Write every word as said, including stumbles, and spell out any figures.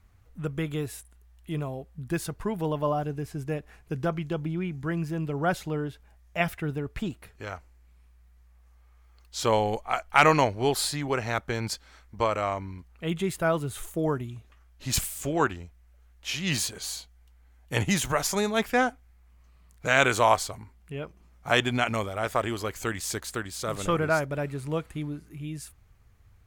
the biggest, you know, disapproval of a lot of this is that the W W E brings in the wrestlers after their peak. Yeah. So, I, I don't know. We'll see what happens. But um, A J Styles is forty. He's forty. Jesus. And he's wrestling like that? That is awesome. Yep. I did not know that. I thought he was like thirty-six, thirty-seven. So did I, but I just looked. He was. He's